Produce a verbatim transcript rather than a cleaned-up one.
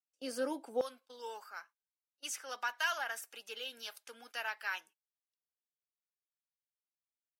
Из рук вон плохо. И схлопотала распределение в тму таракань.